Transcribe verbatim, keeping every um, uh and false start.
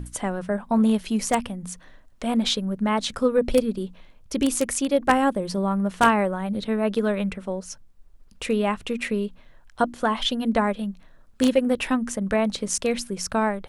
lasts, however, only a few seconds, vanishing with magical rapidity, to be succeeded by others along the fire line at irregular intervals. Tree after tree, up flashing and darting, leaving the trunks and branches scarcely scarred.